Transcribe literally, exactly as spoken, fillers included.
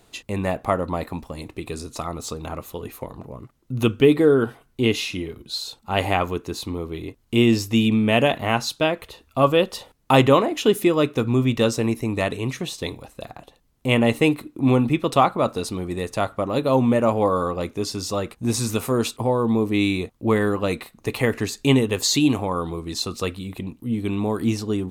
in that part of my complaint, because it's honestly not a fully formed one. The bigger issues I have with this movie is the meta aspect of it. I don't actually feel like the movie does anything that interesting with that. And I think when people talk about this movie, they talk about like, oh, meta horror. Like this is like, this is the first horror movie where like the characters in it have seen horror movies. So it's like you can, you can more easily